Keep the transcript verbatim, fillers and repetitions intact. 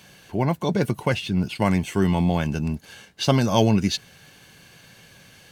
Well, I've got a bit of a question that's running through my mind and something that I want to discuss.